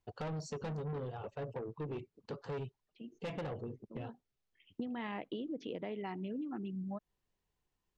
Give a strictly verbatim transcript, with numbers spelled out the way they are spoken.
có sẽ có những người họ phải phụ cái việc thực thi các cái đầu việc. Yeah. Nhưng mà ý của chị ở đây là nếu như mà mình muốn